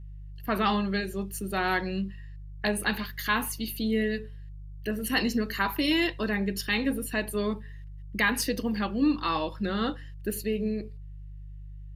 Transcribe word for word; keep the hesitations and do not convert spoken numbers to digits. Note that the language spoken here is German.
versauen will sozusagen. Also es ist einfach krass, wie viel, das ist halt nicht nur Kaffee oder ein Getränk, es ist halt so ganz viel drumherum auch, ne? Deswegen